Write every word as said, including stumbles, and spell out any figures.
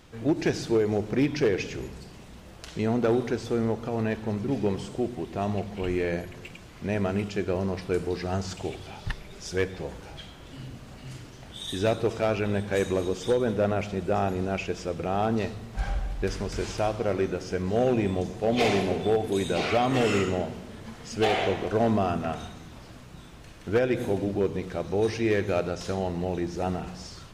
učestvujemo pričešću, mi onda učestvujemo kao nekom drugom skupu tamo koje nema ničega ono što je božanskoga, svetoga. I zato kažem, neka je blagosloven današnji dan i naše sabranje, gdje smo se sabrali da se molimo, pomolimo Bogu i da zamolimo svetog Romana, velikog ugodnika Božijega, da se on moli za nas.